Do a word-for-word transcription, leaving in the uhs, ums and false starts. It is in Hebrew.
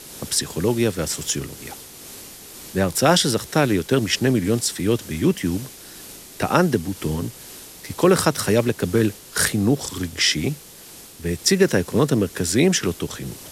הפסיכולוגיה והסוציולוגיה. בהרצאה שזכתה ליותר משני מיליון צפיות ביוטיוב, טען דה בוטון כי כל אחד חייב לקבל חינוך רגשי, והציג את העקרונות המרכזיים של אותו חינוך.